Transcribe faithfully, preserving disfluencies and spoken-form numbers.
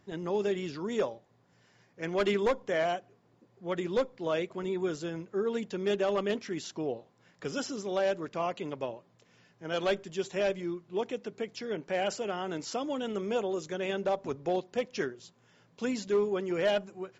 and know that he's real. And what he looked at, what he looked like when he was in early to mid-elementary school, because this is the lad we're talking about. And I'd like to just have you look at the picture and pass it on, and someone in the middle is going to end up with both pictures. Please do, when you have,